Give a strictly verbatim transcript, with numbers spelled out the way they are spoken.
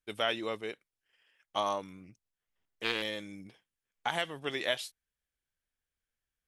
the value of it. Um, and I haven't really asked